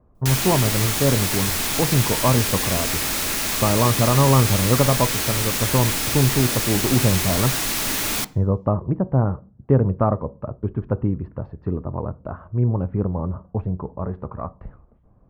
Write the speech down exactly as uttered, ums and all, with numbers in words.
on Suomeen tämmöinen termi kuin osinkoaristokraatit tai lansarano lansarano. Joka tapauksessa niin, tota, se on sun suusta kuultu usein täällä. Niin, tota, mitä tämä termi tarkoittaa? Pystyykö sitä tiivistämään sit sillä tavalla, että millainen firma on osinkoaristokraatti?